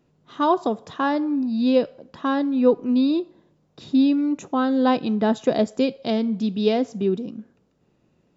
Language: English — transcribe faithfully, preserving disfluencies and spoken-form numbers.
House of Tan Tan Yeok Nee Kim Chuan Light Industrial Estate and D B S Building